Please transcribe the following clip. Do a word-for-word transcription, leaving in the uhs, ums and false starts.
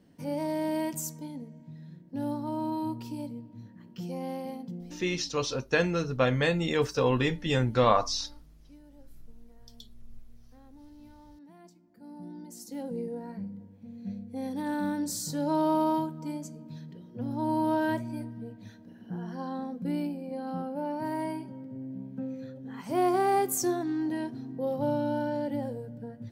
The feast was attended by many of the Olympian gods. And I'm so dizzy, don't know what hit me, but I'll be alright. My head's under water.